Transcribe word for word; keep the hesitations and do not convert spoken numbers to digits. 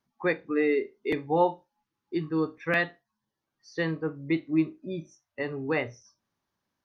quickly evolved into a trade center between East and West.